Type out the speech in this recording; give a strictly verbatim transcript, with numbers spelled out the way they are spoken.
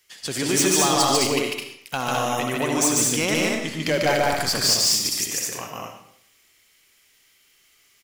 So if you listened last week um, and you want to listen again, you can go back because I saw